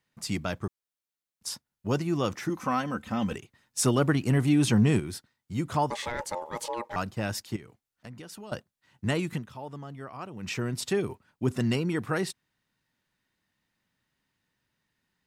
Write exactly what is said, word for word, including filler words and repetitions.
To you by whether you love true crime or comedy, celebrity interviews or news, you call the shots on Podcast Q. And guess what? Now you can call them on your auto insurance too with the Name Your Price.